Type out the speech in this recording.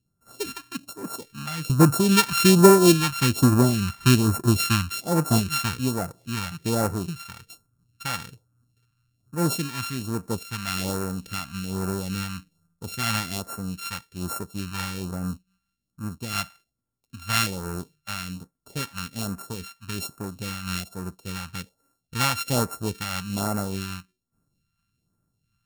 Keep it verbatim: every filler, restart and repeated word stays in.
But she, she literally looks like she's wearing Peter's issues. Oh, you're right, you're right. They are Peter's shirts. Probably. There's some issues with the finale and continuity. I mean, the final action set piece, if you will, when you've got Valerie and Courtney and Trish basically going after the killer, but it all starts with uh, Monterey